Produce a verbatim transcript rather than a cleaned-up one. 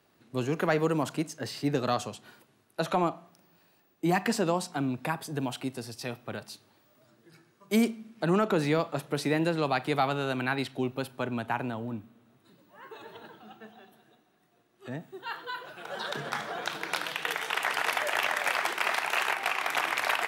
Vos juro que vaig veure mosquits així de grossos. És com a... Hi ha caçadors amb caps de mosquits a les seves parets. I, en una ocasió, el president d'Eslovàquia va haver de demanar disculpes per matar-ne un. Eh?